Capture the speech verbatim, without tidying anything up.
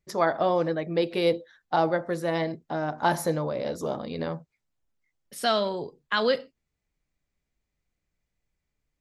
to our own and like make it uh, represent uh, us in a way as well, you know? So I would,